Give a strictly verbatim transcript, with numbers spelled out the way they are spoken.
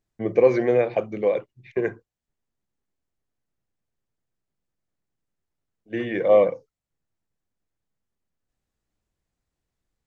مترازي منها لحد دلوقتي. ليه اه.